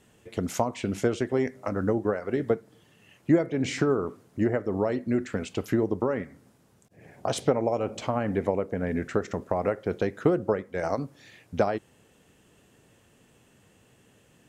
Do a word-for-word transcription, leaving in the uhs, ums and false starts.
can function physically under no gravity, but you have to ensure you have the right nutrients to fuel the brain. I spent a lot of time developing a nutritional product that they could break down, digest,